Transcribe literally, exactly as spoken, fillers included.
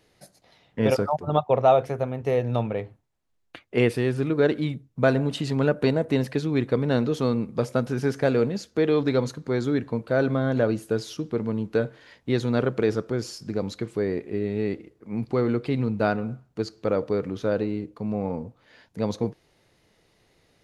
pero no, no Exacto. me acordaba exactamente el nombre. Ese es el lugar y vale muchísimo la pena. Tienes que subir caminando, son bastantes escalones, pero digamos que puedes subir con calma. La vista es súper bonita y es una represa, pues digamos que fue eh, un pueblo que inundaron, pues para poderlo usar y como, digamos, como